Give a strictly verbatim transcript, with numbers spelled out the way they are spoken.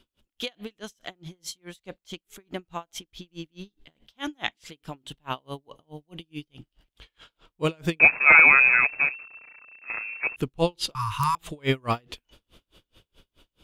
Geert Wilders and his Eurosceptic Freedom Party P V V uh, can actually come to power, or, or what do you think? Well, I think the polls are halfway right.